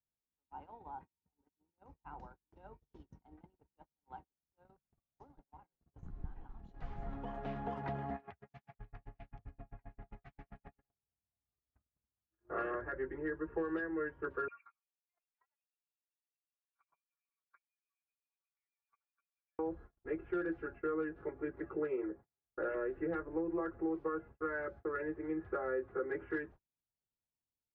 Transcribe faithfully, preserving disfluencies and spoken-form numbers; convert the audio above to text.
Viola, with no power, no heat, and many with just an electric stove, boiling water is just not an option. Uh, have you been here before, ma'am? Where's your first? Make sure that your trailer is completely clean. Uh, if you have load locks, load bar straps, or anything inside, so make sure it's